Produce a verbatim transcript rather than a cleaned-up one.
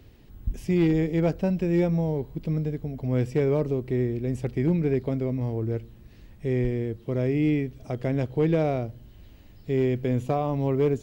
Sí, es bastante, digamos, justamente como, como decía Eduardo, que la incertidumbre de cuándo vamos a volver. Eh, por ahí, acá en la escuela, eh, pensábamos volver